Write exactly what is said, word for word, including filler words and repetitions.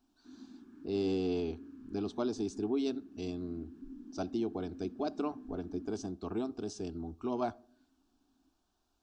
eh, de los cuales se distribuyen en Saltillo cuarenta y cuatro, cuarenta y tres en Torreón, trece en Monclova,